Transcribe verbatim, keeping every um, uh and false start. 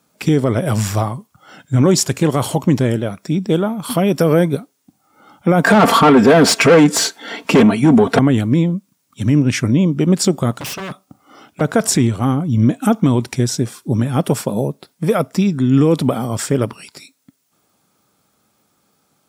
כאב על העבר, גם לא הסתכל רחוק מדי לעתיד, אלא חי את הרגע. הלהקה הפכה לדייר סטרייטס, כי הם היו באותם הימים, ימים ראשונים, במצוקה קשה. להקה צעירה עם מעט מאוד כסף ומעט הופעות, ועתיד לוט בערפל הבריטי.